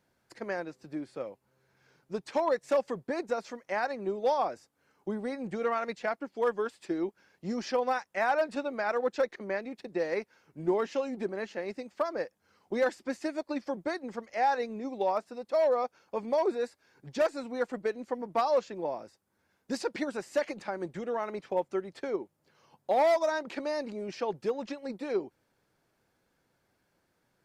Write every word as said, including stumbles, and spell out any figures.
command us to do so. The Torah itself forbids us from adding new laws. We read in Deuteronomy chapter four, verse two, "You shall not add unto the matter which I command you today, nor shall you diminish anything from it." We are specifically forbidden from adding new laws to the Torah of Moses, just as we are forbidden from abolishing laws. This appears a second time in Deuteronomy twelve thirty-two. "All that I am commanding you shall diligently do."